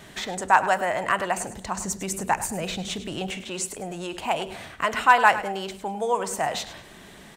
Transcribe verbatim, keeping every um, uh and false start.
about whether an adolescent pertussis booster vaccination should be introduced in the U K and highlight the need for more research